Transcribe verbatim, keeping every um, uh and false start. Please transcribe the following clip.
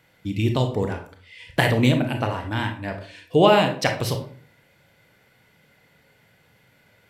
Digital Product แต่ตรงนี้มันอันตรายมากนะครับเพราะว่าจากประสบ